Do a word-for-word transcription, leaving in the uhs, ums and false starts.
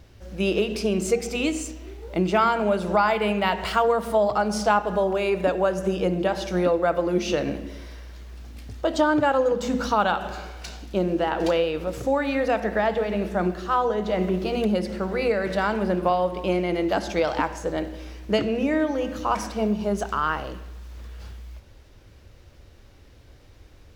the eighteen sixties, and John was riding that powerful, unstoppable wave that was the Industrial Revolution. But John got a little too caught up in that wave. Four years after graduating from college and beginning his career, John was involved in an industrial accident that nearly cost him his eye.